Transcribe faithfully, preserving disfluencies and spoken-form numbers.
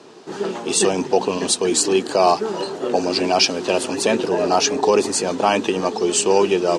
i svojim poklonom svojih slika pomaže i našem veteranskom centru, našim korisnicima, braniteljima koji su ovdje da